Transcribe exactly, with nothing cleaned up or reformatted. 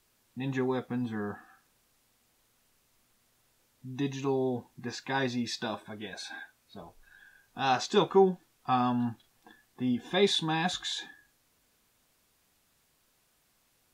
ninja weapons or digital disguisey stuff, I guess. So, uh, still cool. Um, the face masks